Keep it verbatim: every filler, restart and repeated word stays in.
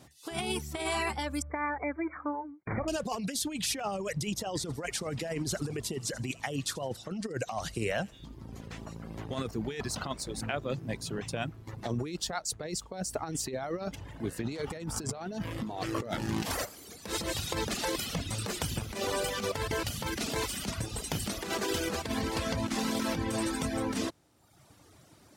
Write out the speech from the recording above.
Wayfair, every style, every home. Coming up on this week's show, details of Retro Games Limited's The A twelve hundred are here. One of the weirdest consoles ever makes a return. And we chat Space Quest and Sierra with video games designer Mark Crow.